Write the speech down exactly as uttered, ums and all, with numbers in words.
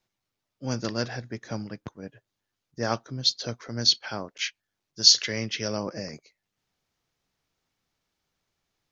When the lead had become liquid, the alchemist took from his pouch the strange yellow egg.